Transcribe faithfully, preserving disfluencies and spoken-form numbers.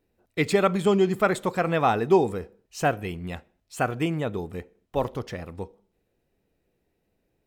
E c'era bisogno di fare sto carnevale, dove? Sardegna. Sardegna dove? Portocervo.